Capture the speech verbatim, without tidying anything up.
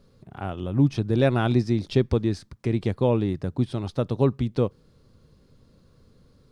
alla luce delle analisi il ceppo di Escherichia coli da cui sono stato colpito